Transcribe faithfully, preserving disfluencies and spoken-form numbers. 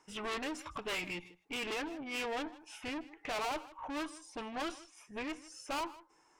tezwilin s teqbaylit: ili, yiwen, sin, kraḍ, kuẓ, semmus, sḍis, sa.